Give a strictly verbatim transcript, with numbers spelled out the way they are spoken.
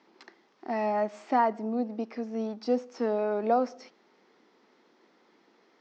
uh, sad mood because he just uh, lost